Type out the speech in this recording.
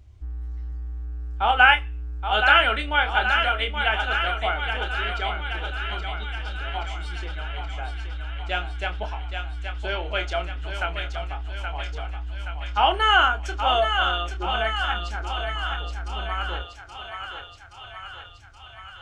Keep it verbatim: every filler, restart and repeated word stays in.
好，来，呃，当然有另外一款是叫 A P I， 这个比较快，可是我直接教你这个之后，你仔细的话，趋势线用 A P I， 这样这样不好，这样这样，所以我会教你用上面讲法，上面讲法。好，那这个呃，我们来看一下，这个看一下这个 model。